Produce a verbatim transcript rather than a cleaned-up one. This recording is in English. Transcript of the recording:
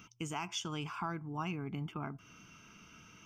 is actually hardwired into our